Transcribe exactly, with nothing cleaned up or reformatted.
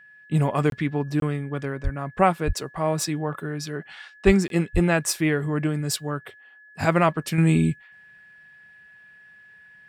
you know, other people doing, whether they're nonprofits or policy workers or things in, in that sphere who are doing this work, have an opportunity